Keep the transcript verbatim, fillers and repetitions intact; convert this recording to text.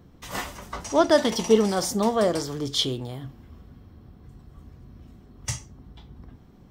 Вот это теперь у нас новое развлечение.